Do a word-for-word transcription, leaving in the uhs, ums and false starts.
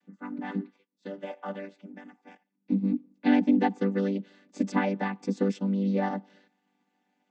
from them so that others can benefit. Mm-hmm. And I think that's a really, to tie it back to social media,